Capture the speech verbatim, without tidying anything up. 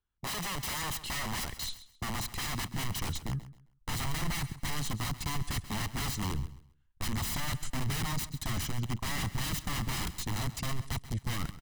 Major Charles K. Rice, who was killed at Winchester, was a member of the force of eighteen fifty at Wesleyan, and was sacked from that institution to become a pastor of arts in eighteen fifty-five.